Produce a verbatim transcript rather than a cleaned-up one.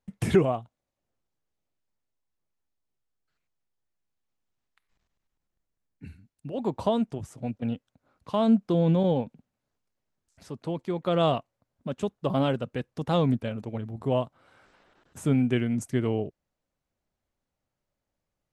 言ってるわ。僕、関東っす、本当に。関東の、そう、東京から、まあ、ちょっと離れたペットタウンみたいなところに僕は住んでるんですけど、